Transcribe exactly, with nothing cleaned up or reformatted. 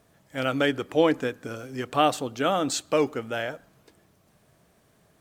And I made the point that the, the Apostle John spoke of that